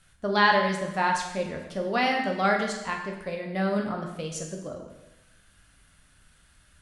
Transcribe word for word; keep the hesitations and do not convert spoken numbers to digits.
The latter is the vast crater of Kilauea, the largest active crater known on the face of the globe.